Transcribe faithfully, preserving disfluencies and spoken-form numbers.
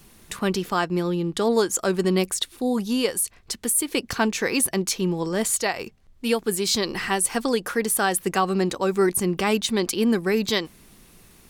twenty-five million dollars over the next four years to Pacific countries and Timor-Leste. The opposition has heavily criticised the government over its engagement in the region.